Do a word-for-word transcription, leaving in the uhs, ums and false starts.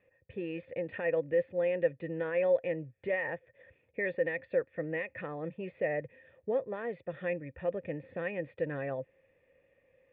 piece entitled "This Land of Denial and Death." Here's an excerpt from that column. He said, "What lies behind Republican science denial?